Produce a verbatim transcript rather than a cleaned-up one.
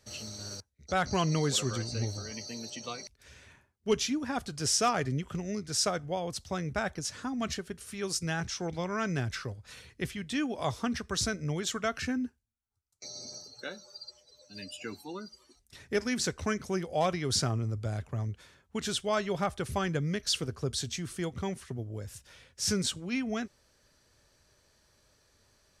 Background noise removal. For anything that you'd like. What you have to decide, and you can only decide while it's playing back, is how much of it feels natural or unnatural. If you do one hundred percent noise reduction... Okay. My name's Joe Fuller. It leaves a crinkly audio sound in the background, which is why you'll have to find a mix for the clips that you feel comfortable with. Since we went...